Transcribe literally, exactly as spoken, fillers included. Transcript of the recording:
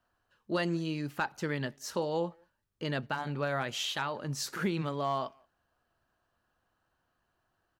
When you factor in a tour in a band where I shout and scream a lot,